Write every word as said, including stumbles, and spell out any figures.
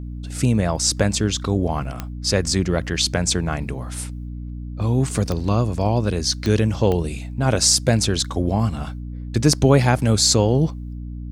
female Spencer's goanna, said Zoo Director Spencer Neindorf. Oh, for the love of all that is good and holy, not a Spencer's goanna. Did this boy have no soul?